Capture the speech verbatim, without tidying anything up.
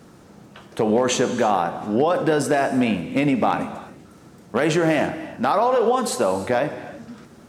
To worship God. What does that mean? Anybody? Raise your hand. Not all at once though, okay?